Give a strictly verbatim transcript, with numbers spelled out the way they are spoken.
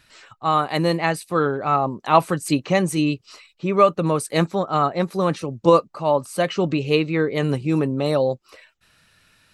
Uh, and then as for um, Alfred C. Kinsey, he wrote the most influ- uh, influential book called Sexual Behavior in the Human Male.